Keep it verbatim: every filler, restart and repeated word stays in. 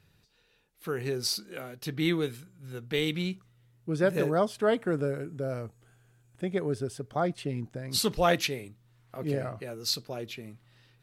for his uh, to be with the baby. Was that, that the rail strike or the the? I think it was a supply chain thing. Supply chain. Okay. Yeah. Yeah, the supply chain.